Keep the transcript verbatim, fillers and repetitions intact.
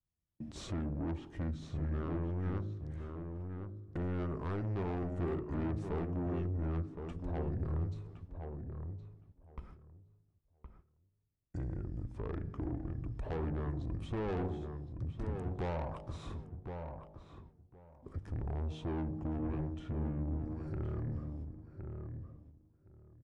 say worst case scenario here, and I know that if I go in here to polygons, to polygons, and if I go into polygons themselves, into the box, box, I can also go into and, and